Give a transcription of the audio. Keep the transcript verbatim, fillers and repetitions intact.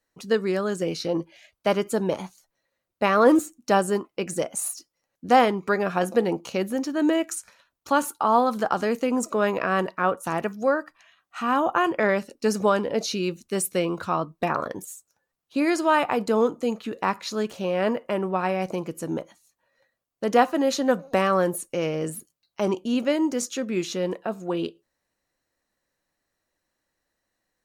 to the realization that it's a myth. Balance doesn't exist. Then bring a husband and kids into the mix, plus all of the other things going on outside of work. How on earth does one achieve this thing called balance? Here's why I don't think you actually can and why I think it's a myth. The definition of balance is an even distribution of weight